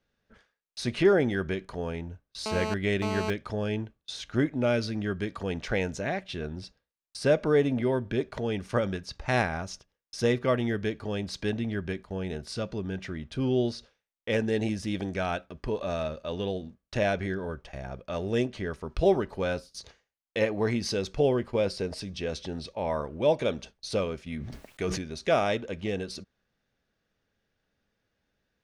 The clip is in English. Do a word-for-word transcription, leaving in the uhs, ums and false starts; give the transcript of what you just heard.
securing your Bitcoin, segregating your Bitcoin, scrutinizing your Bitcoin transactions, separating your Bitcoin from its past, safeguarding your Bitcoin, spending your Bitcoin, and supplementary tools. And then he's even got a, uh, a little tab here, or tab, a link here for pull requests, at where he says pull requests and suggestions are welcomed. So if you go through this guide, again, it's